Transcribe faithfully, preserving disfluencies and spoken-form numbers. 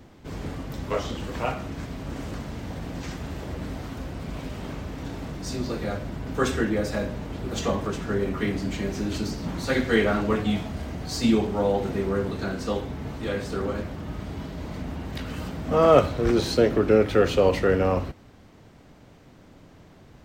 Questions for Pat? Seems like a first period you guys had a strong first period and creating some chances. Just second period on, what did you see overall that they were able to kind of tilt the ice their way? Uh, I just think we're doing it to ourselves right now.